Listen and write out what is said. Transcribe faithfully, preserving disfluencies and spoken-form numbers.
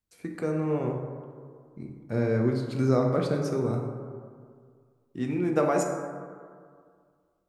ficando. É, eu utilizava bastante o celular. E ainda mais.